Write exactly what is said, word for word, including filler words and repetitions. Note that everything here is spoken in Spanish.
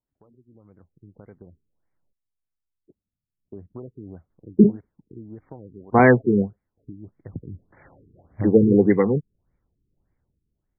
Cuatro kilómetros en carretera. Pues pura subida. Y es fome, porque Más encima. sí, es fome. ¿Y cuándo lo equipamos?